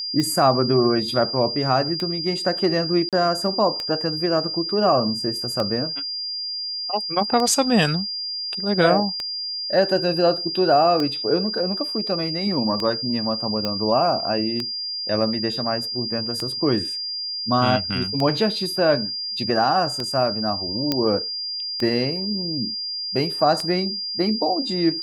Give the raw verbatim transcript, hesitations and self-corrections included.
E sábado a gente vai pro Hop Hari e domingo a gente tá querendo ir pra São Paulo, porque tá tendo virada cultural, não sei se você tá sabendo. Não, não tava sabendo. Que É, legal. é, tá tendo virada cultural e, tipo, eu nunca, eu nunca fui também em nenhuma. Agora que minha irmã tá morando lá, aí ela me deixa mais por dentro dessas coisas. Mas Uhum. um monte de artista de graça, sabe, na rua, bem, bem fácil, bem, bem bom de ir.